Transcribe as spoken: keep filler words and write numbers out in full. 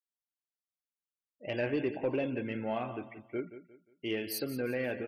Elle avait des problèmes de mémoire depuis peu, et elle somnolait à